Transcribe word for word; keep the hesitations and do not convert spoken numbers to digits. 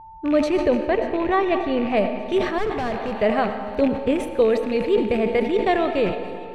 मुझे तुम पर पूरा यकीन है कि हर बार की तरह तुम इस कोर्स में भी बेहतर ही करोगे।